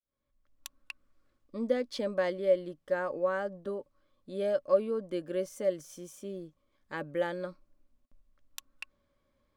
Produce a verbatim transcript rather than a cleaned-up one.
Inda cembaliya lika waldo ye oyo degré celsius ablana.